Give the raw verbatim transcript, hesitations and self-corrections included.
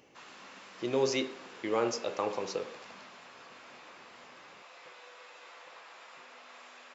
He knows it. He runs a town council.